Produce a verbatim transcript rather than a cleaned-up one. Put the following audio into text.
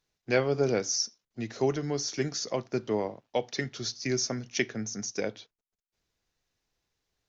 Nevertheless, Nicodemus slinks out the door, opting to steal some chickens instead.